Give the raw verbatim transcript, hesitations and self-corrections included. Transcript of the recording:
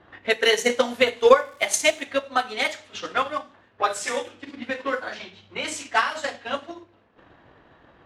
representa um vetor, é sempre campo magnético, professor? Não, não. Pode ser outro tipo de vetor, tá, gente? Nesse caso é campo